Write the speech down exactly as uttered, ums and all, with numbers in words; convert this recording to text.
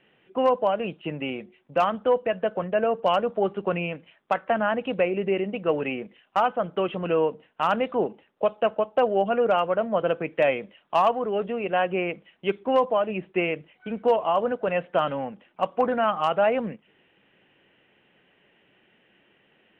ఎక్కువ పాలు ఇచ్చింది. దాంతో పెద్ద కొండలో పాలు పోసుకొని పట్టణానికి బయలుదేరింది గౌరి. ఆ సంతోషములో ఆమెకు కొత్త కొత్త ఊహలు రావడం మొదలుపెట్టాయి. ఆవు రోజు ఇలాగే ఎక్కువ పాలు ఇస్తే ఇంకో ఆవును కొనేస్తాను, అప్పుడు నా ఆదాయం